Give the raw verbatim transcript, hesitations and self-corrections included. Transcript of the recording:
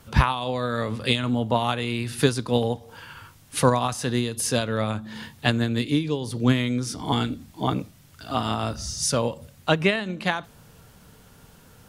power of animal body, physical ferocity, et cetera. And then the eagle's wings on, on uh, so again, Cap